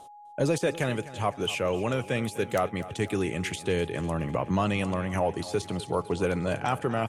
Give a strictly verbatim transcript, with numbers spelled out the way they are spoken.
As I said kind of at the top of the show, one of the things that got me particularly interested in learning about money and learning how all these systems work was that in the aftermath